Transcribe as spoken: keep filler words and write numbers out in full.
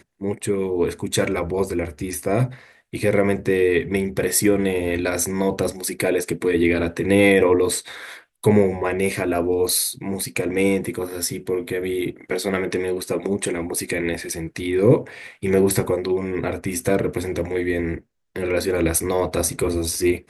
mucho escuchar la voz del artista y que realmente me impresione las notas musicales que puede llegar a tener o los cómo maneja la voz musicalmente y cosas así, porque a mí personalmente me gusta mucho la música en ese sentido y me gusta cuando un artista representa muy bien en relación a las notas y cosas así.